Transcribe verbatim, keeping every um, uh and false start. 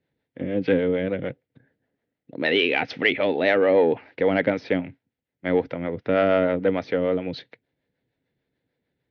Ese, bueno, no me digas, frijolero. Qué buena canción. Me gusta, me gusta demasiado la música.